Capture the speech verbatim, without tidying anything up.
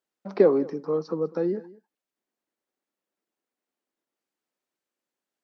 क्या हुई थी थोड़ा सा बताइए?